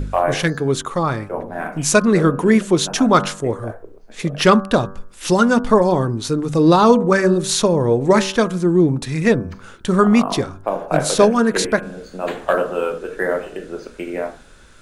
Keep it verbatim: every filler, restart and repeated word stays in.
Ushenka was crying, and suddenly her grief was too much for her. She jumped up, flung up her arms, and with a loud wail of sorrow rushed out of the room to him, to her Mitya, and so unexpected. Another part of the, the triage is this Wikipedia.